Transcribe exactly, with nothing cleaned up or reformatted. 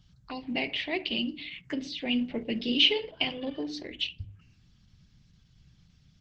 of backtracking, constraint propagation, and local search.